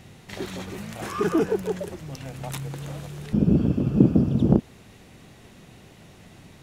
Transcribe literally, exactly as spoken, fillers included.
Może